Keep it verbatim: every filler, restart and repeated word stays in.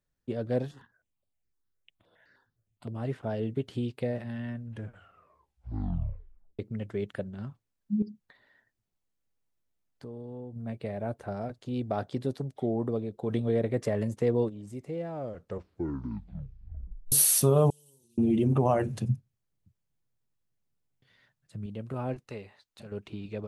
कि अगर तुम्हारी फाइल भी ठीक है एंड एक मिनट वेट करना। तो मैं कह रहा था कि बाकी जो तुम कोड वगैरह कोडिंग वगैरह के चैलेंज थे वो इजी थे या tough? Sir medium to hard थे। अच्छा मीडियम टू हार्ड थे। चलो ठीक है।